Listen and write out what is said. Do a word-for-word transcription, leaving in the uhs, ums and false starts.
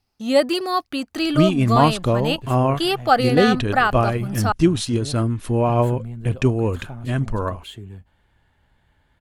यदि म पितृलोक गएँ भने के परिणाम प्राप्त हुन्छ?